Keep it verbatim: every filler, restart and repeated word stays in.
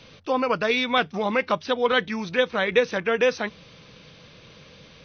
तो हमें बताइए मत, वो हमें कब से बोल रहा है ट्यूसडे, फ्राइडे, सैटरडे, संडे।